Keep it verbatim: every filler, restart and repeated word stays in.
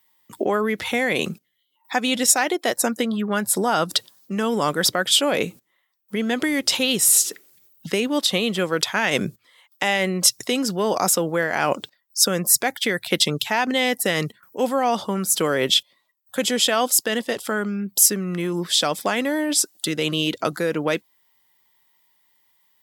or repairing? Have you decided that something you once loved no longer sparks joy? Remember your tastes. They will change over time, and things will also wear out. So inspect your kitchen cabinets and overall home storage. Could your shelves benefit from some new shelf liners? Do they need a good wipe